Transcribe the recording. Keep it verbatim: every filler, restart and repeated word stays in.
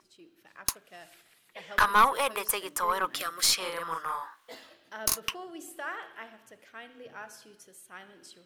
amawuhendetse igitowero kya mushere muno. Uh, before we start, I have to kindly ask you to silence your